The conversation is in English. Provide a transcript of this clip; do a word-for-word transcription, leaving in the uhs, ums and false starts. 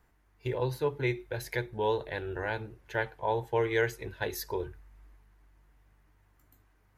He also played basketball and ran track all four years in high school.